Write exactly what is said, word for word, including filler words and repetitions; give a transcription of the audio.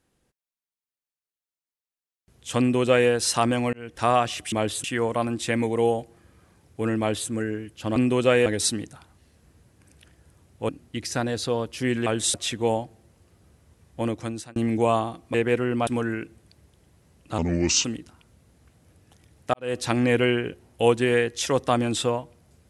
전도자의 사명을 다하십시오 말씀이오라는 제목으로 오늘 말씀을 전도자에 하겠습니다. 익산에서 주일을 마치고 어느 권사님과 예배를 말씀을 나누었습니다. 딸의 장례를 어제 치렀다면서